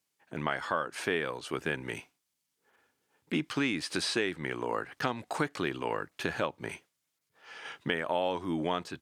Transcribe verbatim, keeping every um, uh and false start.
and my heart fails within me. Be pleased to save me, Lord. Come quickly, Lord, to help me. May all who want to